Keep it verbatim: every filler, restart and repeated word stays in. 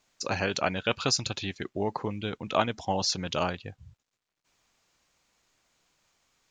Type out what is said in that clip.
erhält eine repräsentative Urkunde und eine Bronzemedaille.